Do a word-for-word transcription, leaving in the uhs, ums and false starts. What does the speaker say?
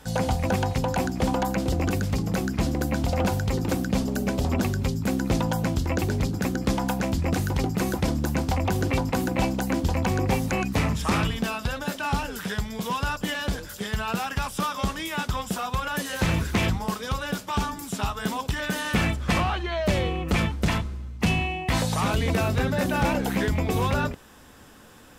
De metal que mudó la